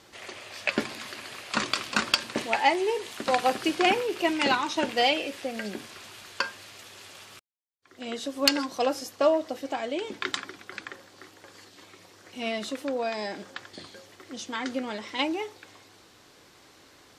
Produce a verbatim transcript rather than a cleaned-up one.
واقلب واغطيه تاني يكمل عشر دقايق التانيين. آه شوفوا هنا هو خلاص استوى وطفيت عليه. آه شوفوا آه مش معجن ولا حاجه.